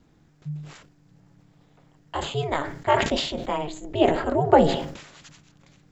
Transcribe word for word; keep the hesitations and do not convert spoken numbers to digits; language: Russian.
афина как ты считаешь сбер грубой